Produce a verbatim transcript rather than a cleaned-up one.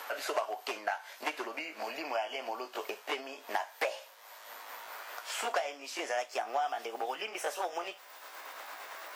biso ba kokenda ndito lobi molimo ya le moloto epemi na paix suka émission ezala ki angwa mandeko boko limbisa so moni